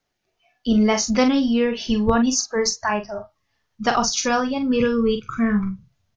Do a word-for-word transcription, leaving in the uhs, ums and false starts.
In less than a year he won his first title, the Australian middleweight crown.